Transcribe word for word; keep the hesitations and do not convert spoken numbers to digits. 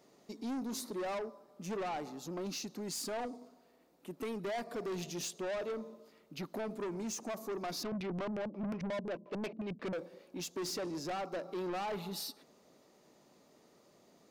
Industrial de Lages, uma instituição que tem décadas de história, de compromisso com a formação de mão de obra técnica especializada em Lages,